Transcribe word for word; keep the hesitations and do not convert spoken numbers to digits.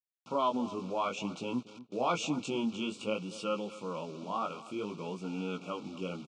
problems with Washington. Washington just had to settle for a lot of field goals and ended up helping get them